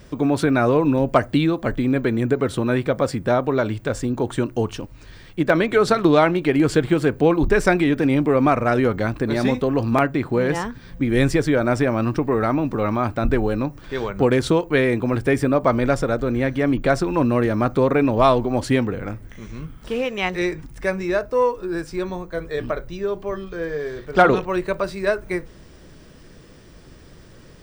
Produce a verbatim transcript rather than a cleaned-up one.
Como senador, nuevo partido, Partido Independiente Persona Discapacitada por la lista cinco, opción ocho. Y también quiero saludar a mi querido Sergio Cepol. Ustedes saben que yo tenía un programa de radio acá. Teníamos ¿sí? todos los martes y jueves. Mira. Vivencia Ciudadana se llama nuestro programa, un programa bastante bueno. Qué bueno. Por eso, eh, como le está diciendo a Pamela Zarato, venía aquí a mi casa, un honor y además todo renovado como siempre, ¿verdad? Uh-huh. Qué genial. Eh, candidato, decíamos, can, eh, partido por, eh, personas claro. por discapacidad, que